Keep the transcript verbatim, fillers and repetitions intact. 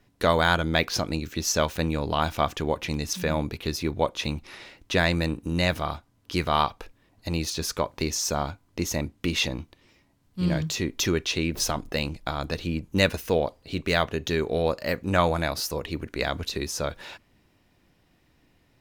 go out and make something of yourself in your life after watching this film, because you're watching Jamin never give up, and he's just got this uh, this ambition, you mm. know, to to achieve something uh, that he never thought he'd be able to do, or no one else thought he would be able to. So